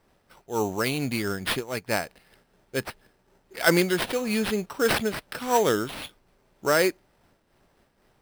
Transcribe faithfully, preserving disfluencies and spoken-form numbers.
or reindeer and shit like that. That's, I mean, they're still using Christmas colors, right?